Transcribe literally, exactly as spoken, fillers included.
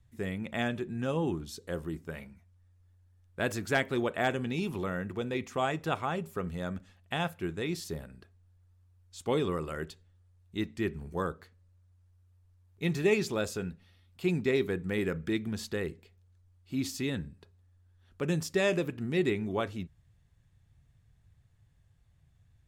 everything and knows everything. That's exactly what Adam and Eve learned when they tried to hide from him after they sinned. Spoiler alert, it didn't work. In today's lesson, King David made a big mistake. He sinned. But instead of admitting what he